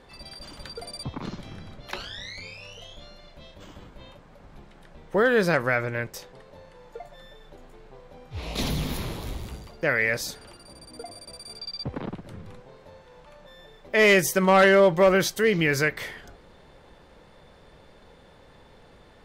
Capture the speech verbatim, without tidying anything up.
Where is that Revenant? There he is. Hey, it's the Mario Brothers three music.